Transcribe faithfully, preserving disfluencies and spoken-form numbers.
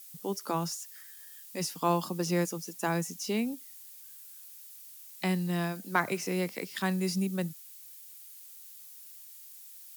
De podcast is vooral gebaseerd op de Tao Te Ching. En, uh, maar ik, ik, ik ga dus niet met